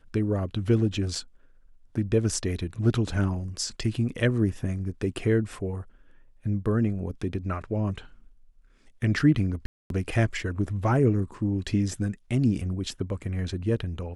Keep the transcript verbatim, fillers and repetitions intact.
They robbed villages. They devastated little towns, taking everything that they cared for and burning what they did not want, and treating the people they captured with viler cruelties than any in which the buccaneers had yet indulged.